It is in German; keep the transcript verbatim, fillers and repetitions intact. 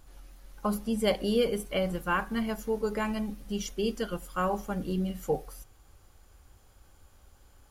Aus dieser Ehe ist Else Wagner hervorgegangen, die spätere Frau von Emil Fuchs.